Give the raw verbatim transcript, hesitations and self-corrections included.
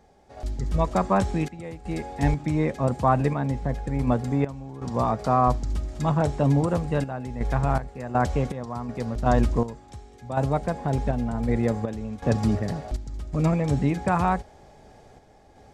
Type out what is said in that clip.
इस मौका पर पीटीआई के एमपीए और पार्लिमानी सेक्रेटरी मजहबी अमूर व अकाफ महर तैमूर अमजद लाली ने कहा कि इलाके के अवाम के मसाइल को बरवक़्त हल करना मेरी अव्वलीन तरजीह है। उन्होंने मज़ीद कहा